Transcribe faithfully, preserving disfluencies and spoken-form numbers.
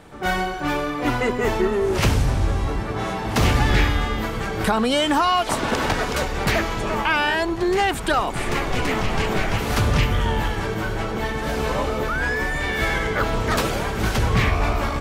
Coming in hot. And liftoff.